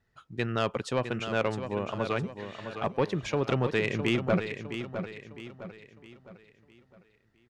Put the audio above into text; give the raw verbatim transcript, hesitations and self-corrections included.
Він працював інженером в Амазоні, а потім пішов отримати ем бі ей в Берклі.